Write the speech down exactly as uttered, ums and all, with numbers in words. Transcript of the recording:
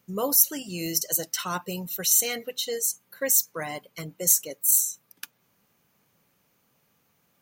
Mostly used as a topping for sandwiches, crisp bread, and biscuits.